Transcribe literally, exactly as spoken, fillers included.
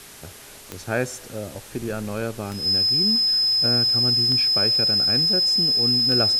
Das heißt, äh, auch für die erneuerbaren Energien äh, kann man diesen Speicher dann einsetzen und eine Last